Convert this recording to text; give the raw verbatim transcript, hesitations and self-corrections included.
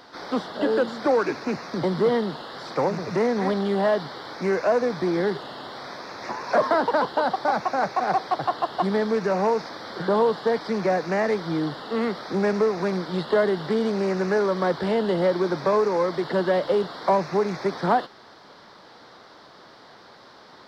Just get that started. And then, started. Then when you had your other beer, you remember the whole the whole section got mad at you. Mm-hmm. Remember when you started beating me in the middle of my panda head with a boat oar because I ate all forty-six hot